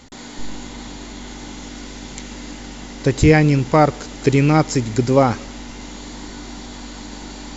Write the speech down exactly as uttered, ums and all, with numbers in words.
татьянин парк тринадцать к два